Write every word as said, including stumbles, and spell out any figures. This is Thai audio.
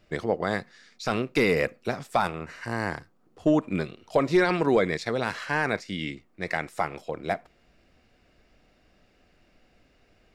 เนี่ยเขาบอกว่าสังเกตและฟังห้าพูดหนึ่งคนที่ร่ำรวยเนี่ยใช้เวลาห้านาทีในการฟังคนและ